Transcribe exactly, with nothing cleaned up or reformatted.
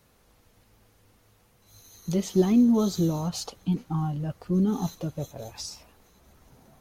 This line was lost in a lacuna of the papyrus.